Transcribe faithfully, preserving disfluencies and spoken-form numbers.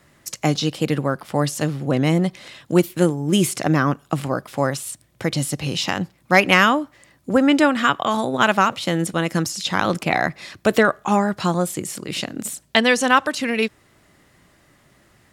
educated workforce of women with the least amount of workforce participation. Right now, women don't have a whole lot of options when it comes to childcare, but there are policy solutions. And there's an opportunity